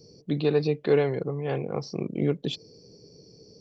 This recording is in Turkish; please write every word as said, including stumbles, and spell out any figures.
bir gelecek göremiyorum. Yani aslında yurt dışı